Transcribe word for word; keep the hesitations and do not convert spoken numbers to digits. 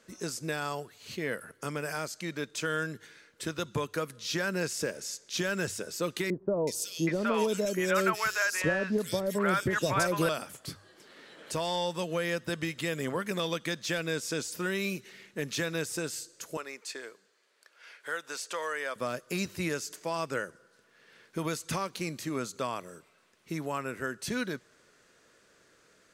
is now here. I'm going to ask you to turn to the book of Genesis. Genesis. Okay, so you don't know where that is. Know where that grab is. your Bible grab and pick a hard left. It's all the way at the beginning. We're going to look at Genesis three and Genesis twenty-two. Heard the story of an atheist father who was talking to his daughter. He wanted her too to